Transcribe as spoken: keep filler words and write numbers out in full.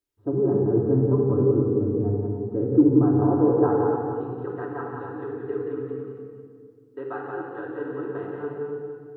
Sống lại nơi chân tốt bởi sự nhẹ nhàng, để chung mà nó đem lại khiến cho cả năm nhận được đều điều để bản thân trở nên mới mẻ hơn.